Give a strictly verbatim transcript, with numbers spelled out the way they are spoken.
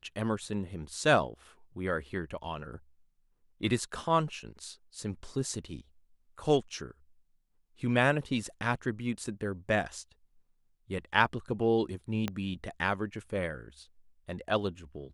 Emerson himself we are here to honor. It is conscience, simplicity, culture, humanity's attributes at their best, yet applicable if need be to average affairs and eligible